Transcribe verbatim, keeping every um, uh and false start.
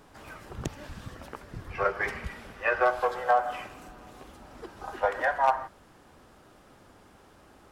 Żeby nie zapominać, że nie ma